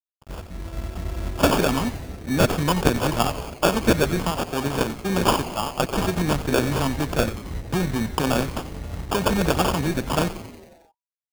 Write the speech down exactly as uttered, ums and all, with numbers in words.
précédemment, neuf membres du rap ajouté de la défense pour les ailes pour mettre ses stars, activé de lancer la légende locale Boom Boom Commerce, continue de rassembler des presse